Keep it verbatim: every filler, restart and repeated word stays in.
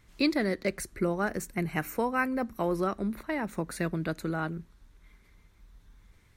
Internet Explorer ist ein hervorragender Browser, um Firefox herunterzuladen.